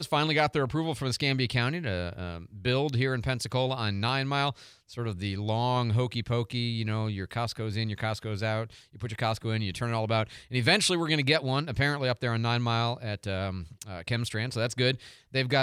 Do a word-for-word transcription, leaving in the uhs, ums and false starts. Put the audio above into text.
finally got their approval for the Escambia County to uh, build here in Pensacola on Nine Mile, sort of the long hokey pokey, you know, your Costco's in, your Costco's out. You put your Costco in, you turn it all about. And eventually we're going to get one, apparently, up there on Nine Mile at um, uh, Chemstrand, so that's good. They've got